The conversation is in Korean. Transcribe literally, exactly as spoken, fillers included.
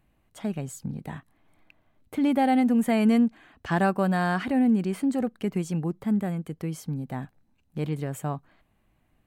차이가 있습니다. 틀리다라는 동사에는 바라거나 하려는 일이 순조롭게 되지 못한다는 뜻도 있습니다. 예를 들어서